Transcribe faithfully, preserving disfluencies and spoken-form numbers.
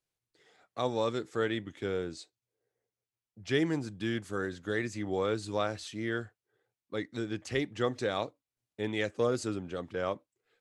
I love it, Freddie, because Jamin's a dude for as great as he was last year. Like the, the tape jumped out and the athleticism jumped out,